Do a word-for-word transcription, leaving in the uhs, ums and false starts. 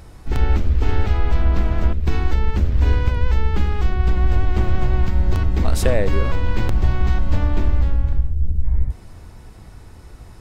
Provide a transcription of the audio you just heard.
Ma serio?